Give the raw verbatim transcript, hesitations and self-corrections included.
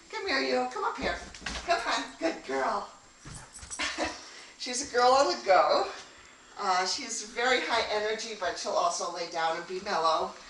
Come here, you. Come up here. Come on. Good girl. She's a girl on the go. Uh, she's very high energy, but she'll also lay down and be mellow.